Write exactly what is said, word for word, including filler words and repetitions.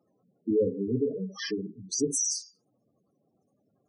Der wurde auch noch schön im Sitz